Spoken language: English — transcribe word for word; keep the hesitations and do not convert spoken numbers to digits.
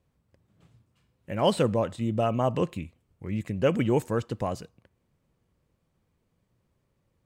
And also brought to you by MyBookie, where you can double your first deposit.